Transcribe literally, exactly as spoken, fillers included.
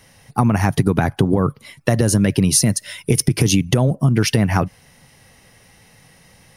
I'm going to have to go back to work. That doesn't make any sense. It's because you don't understand how